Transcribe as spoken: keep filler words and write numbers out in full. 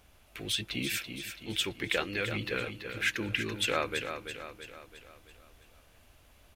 positiv. Und so begann er wieder im Studio zu arbeiten.